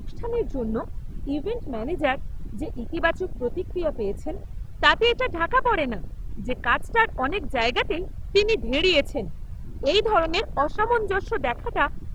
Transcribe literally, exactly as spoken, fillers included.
অনুষ্ঠানের জন্য event manager যে ইতিবাচক প্রতিক্রিয়া পেয়েছেন তাতে এটা ঢাকা পড়ে না যে কাজটার অনেক জায়গাতেই তিনি ধেড়িয়েছেন। এই ধরনের অসামঞ্জস্য দেখাটা